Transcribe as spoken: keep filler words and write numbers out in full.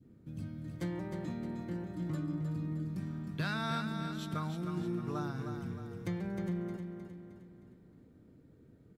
Dumb, stone blind.